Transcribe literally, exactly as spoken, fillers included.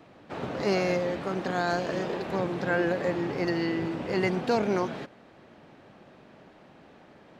eh, contra, eh, contra el, el, el, el entorno.